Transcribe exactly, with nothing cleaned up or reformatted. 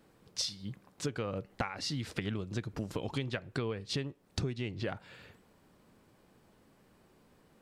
集这个打戏肥伦这个部分，我跟你讲，各位先推荐一下。